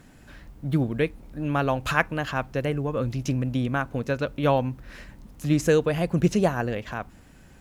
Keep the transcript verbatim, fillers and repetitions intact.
อยู่ด้วยมาลองพักนะครับจะได้รู้ว่าเออจริงๆมันดีมากผมจะยอมรีเซิร์ฟไว้ให้คุณพิชยาเลยครับ